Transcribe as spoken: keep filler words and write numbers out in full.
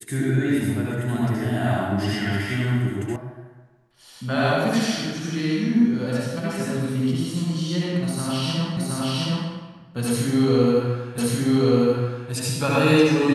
Est-ce qu'eux, ils n'ont pas plutôt intérêt à embaucher un chien plutôt que toi? Bah, en fait, ce que j'ai lu, euh, à ce qui paraît, ça pose des questions d'hygiène quand c'est un chien, quand c'est un chien. Parce que, euh, parce que, euh, à ce qui paraît, tu vois,